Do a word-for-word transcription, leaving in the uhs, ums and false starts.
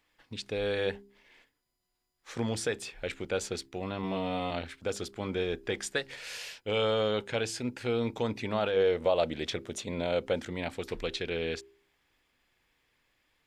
niște frumuseți, aș putea să spunem, aș putea să spun de texte, care sunt în continuare valabile, cel puțin pentru mine a fost o plăcere.